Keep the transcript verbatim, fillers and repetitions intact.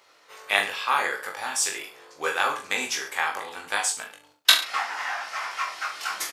and higher capacity without major capital investment.